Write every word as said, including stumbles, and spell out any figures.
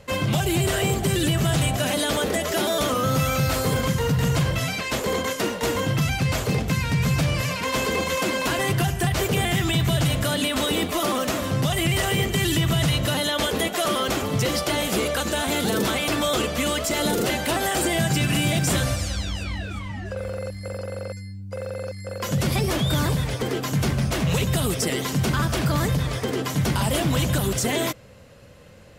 आप कौन? अरे मुई कहूँ